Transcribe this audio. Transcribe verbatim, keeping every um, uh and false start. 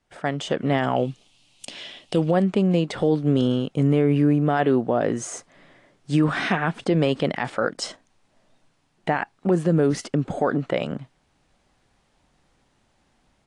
friendship now, the one thing they told me in their Yuimaru was, you have to make an effort. That was the most important thing.